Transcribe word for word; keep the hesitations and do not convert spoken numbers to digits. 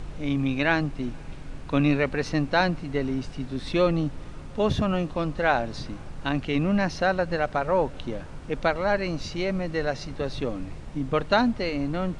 e i migranti con i rappresentanti delle istituzioni possono incontrarsi anche in una sala della parrocchia e parlare insieme della situazione. L'importante è non